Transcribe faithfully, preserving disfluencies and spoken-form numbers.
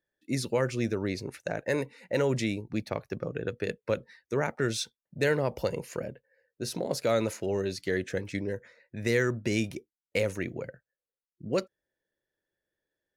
is largely the reason for that. And and O G, we talked about it a bit, but the Raptors, they're not playing Fred. The smallest guy on the floor is Gary Trent Junior They're big everywhere. What